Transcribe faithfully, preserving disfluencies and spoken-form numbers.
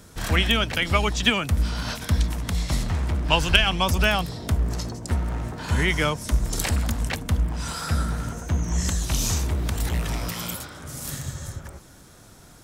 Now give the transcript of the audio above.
What are you doing? Think about what you're doing. Muzzle down, muzzle down. There you go.